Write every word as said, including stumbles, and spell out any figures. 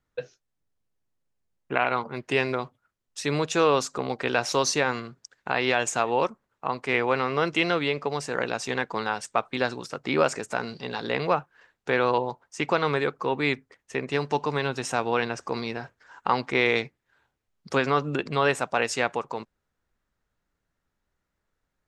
Claro, entiendo. Sí, muchos como que la asocian ahí al sabor, aunque bueno, no entiendo bien cómo se relaciona con las papilas gustativas que están en la lengua, pero sí cuando me dio COVID sentía un poco menos de sabor en las comidas, aunque pues no, no desaparecía por completo.